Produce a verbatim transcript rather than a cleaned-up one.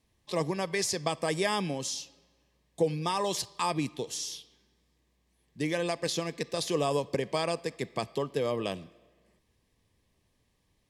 algunas veces batallamos con malos hábitos. Dígale a la persona que está a su lado: prepárate que el pastor te va a hablar.